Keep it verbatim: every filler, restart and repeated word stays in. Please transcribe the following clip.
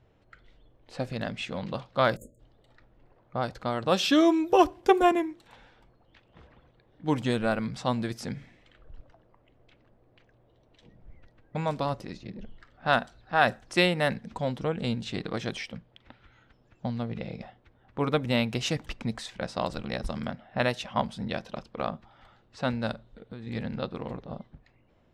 Səhv eləmişik onda. Qayıt. Qayıt qardaşım. Batdı mənim. Burgerlərim, sandviçim. Ondan daha tez gedirim. Hə, hə, C ilə kontrol eyni şeydir, başa düşdüm. Onda bir dəqiqə. Burada bir dəqiqə qəşəng piknik süfrəsi hazırlayacağım mən. Hələ ki, hamısını gətir at bura. Sən də öz yerində dur orada.